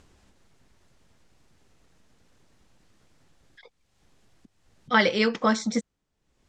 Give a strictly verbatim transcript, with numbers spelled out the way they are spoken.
Olha, eu gosto de